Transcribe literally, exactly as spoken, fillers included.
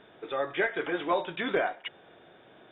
Because our objective is, well, to do that.